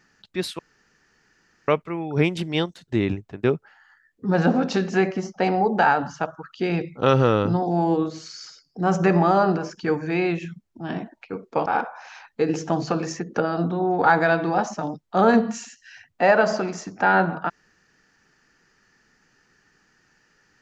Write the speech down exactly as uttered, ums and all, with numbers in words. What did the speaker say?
pessoal, o próprio rendimento dele, entendeu? Mas eu vou te dizer que isso tem mudado, sabe? Porque Aham, nos, nas demandas que eu vejo, né, que eu, eles estão solicitando a graduação. Antes era solicitado